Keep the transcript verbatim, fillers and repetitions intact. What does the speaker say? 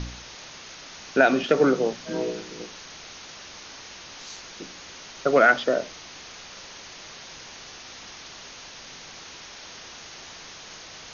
لا مش تاكل لحوم، تاكل أعشاب.